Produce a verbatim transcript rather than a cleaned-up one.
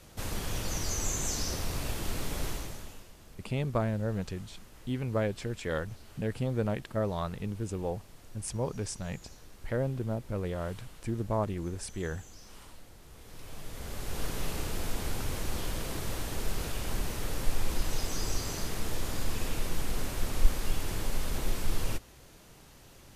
They came by an hermitage, even by a churchyard. There came the knight Garlon, invisible, and smote this knight, Perrin de Montbeliard, through the body with a spear.